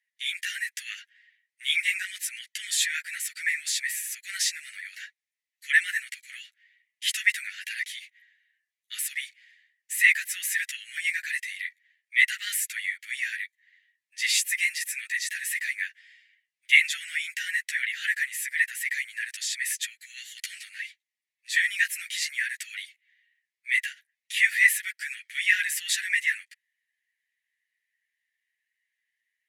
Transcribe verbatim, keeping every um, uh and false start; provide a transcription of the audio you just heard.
インターネットは人間が持つ最も醜悪な側面を示す底なし沼のようだ。これまでのところ、人々が働き、遊び、生活をすると思い描かれているメタバースという ブイアール、実質現実のデジタル世界が現状のインターネットよりはるかに優れた世界になると示す兆候はほとんどない。じゅうにがつの記事にある通り、メタ、旧 Facebook の ブイアール ソーシャルメディアの